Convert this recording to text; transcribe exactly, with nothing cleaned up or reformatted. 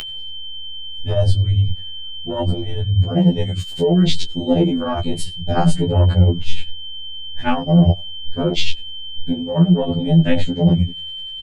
as we welcome in brand new Forged Lady Rockets basketball coach, Hal Morrill. Coach, good morning, welcome in, thanks for joining.